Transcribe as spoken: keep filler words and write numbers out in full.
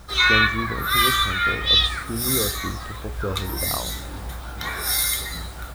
Genji went to the temple of Sumiyoshi to fulfill his vow.